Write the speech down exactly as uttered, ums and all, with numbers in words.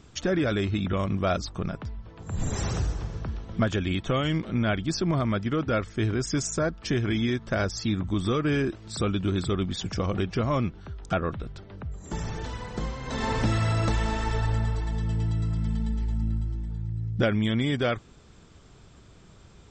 بیشتری علیه ایران وضع کند. مجله تایم نرگس محمدی را در فهرست صد چهره تاثیرگذار سال دو هزار و بیست و چهار جهان قرار داد. در میانه در